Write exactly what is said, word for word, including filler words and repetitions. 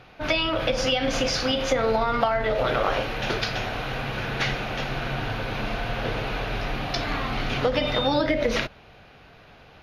thing. It's the Embassy Suites in Lombard, Illinois. Look at, we'll look at this.